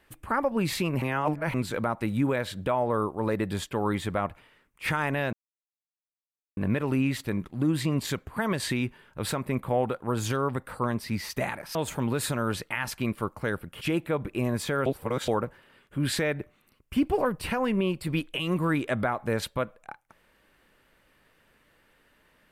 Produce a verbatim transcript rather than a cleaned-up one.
You've probably seen things about the U S dollar related to stories about China and the Middle East and losing supremacy of something called reserve currency status. From listeners asking for clarification. Jacob in Sarasota, Florida, who said, people are telling me to be angry about this, but